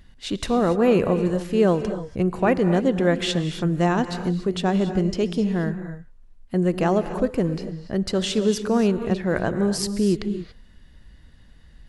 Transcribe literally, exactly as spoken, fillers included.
She tore away over the field, in quite another direction from that in which I had been taking her, and the gallop quickened until she was going at her utmost speed.